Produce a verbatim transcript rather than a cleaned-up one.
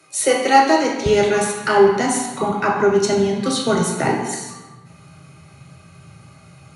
Se trata de tierras altas con aprovechamientos forestales.